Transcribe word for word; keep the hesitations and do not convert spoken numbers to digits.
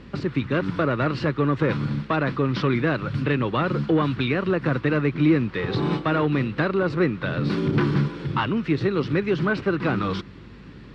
Más eficaz para darse a conocer, para consolidar, renovar o ampliar la cartera de clientes, para aumentar las ventas. Anúnciese en los medios más cercanos.